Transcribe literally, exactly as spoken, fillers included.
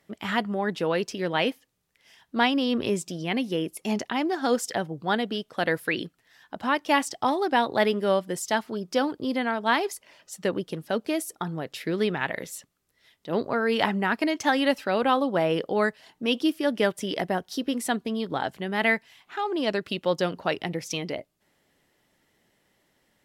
add more joy to your life? My name is Deanna Yates, and I'm the host of Wanna Be Clutter-Free, a podcast all about letting go of the stuff we don't need in our lives so that we can focus on what truly matters. Don't worry, I'm not going to tell you to throw it all away or make you feel guilty about keeping something you love, no matter how many other people don't quite understand it.